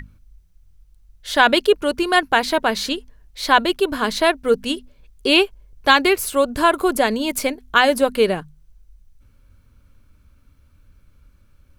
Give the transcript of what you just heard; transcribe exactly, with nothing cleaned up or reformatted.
সাবেকি প্রতিমার পাশাপাশি সাবেকি ভাষার প্রতি এ তাঁদের শ্রদ্ধার্ঘ্য জানিয়েছেন আয়োজকেরা।